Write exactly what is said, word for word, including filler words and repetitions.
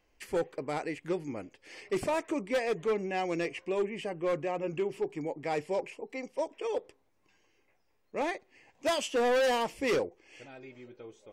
fuck about this government. If I could get a gun now and explosives, I'd go down and do fucking what Guy Fawkes fucking fucked up. Right? That's the way I feel. Can I leave you with those thoughts?